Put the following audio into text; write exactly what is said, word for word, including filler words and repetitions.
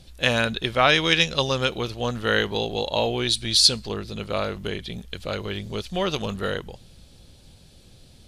And evaluating a limit with one variable will always be simpler than evaluating, evaluating with more than one variable.